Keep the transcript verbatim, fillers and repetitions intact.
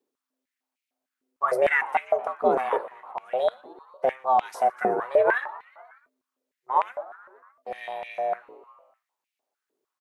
Pues mira, tengo un poco de ajonjolí, tengo aceite de oliva, ¿no? eh,